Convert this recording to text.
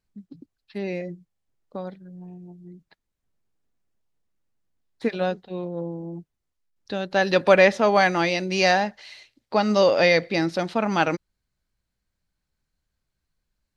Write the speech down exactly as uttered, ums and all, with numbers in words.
Sí, correcto. Sí, lo tu total. Yo por eso, bueno, hoy en día, cuando eh, pienso en formarme,